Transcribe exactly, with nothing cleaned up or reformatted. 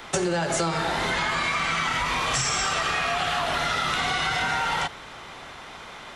Listen to that song.